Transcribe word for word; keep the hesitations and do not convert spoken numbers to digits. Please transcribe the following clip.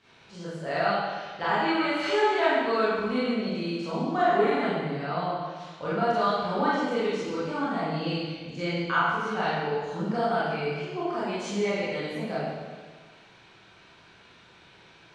주셨어요. 라디오에 사연이라는 걸 보내는 일이 정말 오랜만이네요. 얼마 전 병원 신세를 지고 태어나니 이젠 아프지 말고 건강하게 행복하게 지내야겠다는 생각이